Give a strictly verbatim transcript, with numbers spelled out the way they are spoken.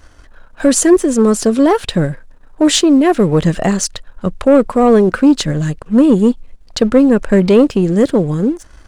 Her senses must have left her, or she never would have asked a poor crawling creature like me to bring up her dainty little ones.